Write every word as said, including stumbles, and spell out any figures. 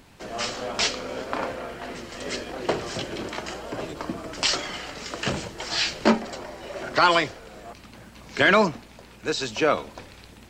Connolly. Colonel, this is Joe.